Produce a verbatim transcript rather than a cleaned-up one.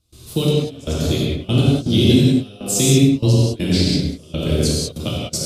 von jedem zehntausend Menschen der Welt zu befragen.